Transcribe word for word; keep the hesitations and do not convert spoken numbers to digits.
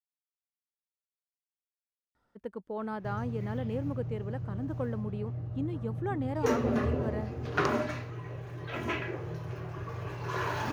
இடத்துக்கு போனாதான் என்னால நேர்முக தேர்வுல கலந்து கொள்ள முடியும். இன்னும் எவ்ளோ நேரம் ஆகும் ரயில் வர?